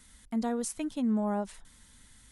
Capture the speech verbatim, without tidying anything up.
And I was thinking more of